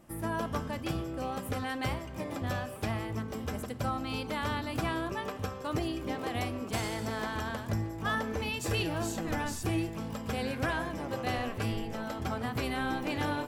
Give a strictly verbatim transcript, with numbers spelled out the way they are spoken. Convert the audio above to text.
Så boca dico se la mete nella cena, questa comida la chiamano comida merengiana. Amici, io así che li grado beber vino, con vino, vino,